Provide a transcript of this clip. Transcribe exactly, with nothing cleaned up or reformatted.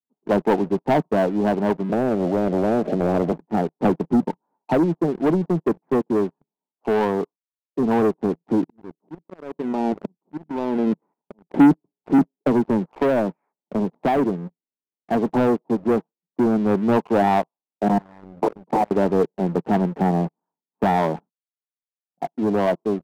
like what we just talked about, you have an open man and willing to learn from a lot of different types, types of people. How do you think, what do you think the trick is for, in order to, to either keep that open mind and keep learning and keep, keep everything fresh and exciting, as opposed to just doing the milk route and getting tired of it and becoming kind of sour? You know, I think